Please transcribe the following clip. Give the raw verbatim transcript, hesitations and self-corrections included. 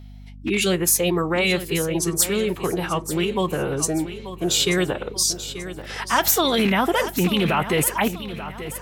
usually the same array of feelings. It's really important to help label those and, and share those. Absolutely. Now that I'm thinking about this, I